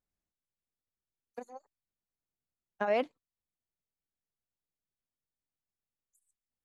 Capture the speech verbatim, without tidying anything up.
Ujú. A ver.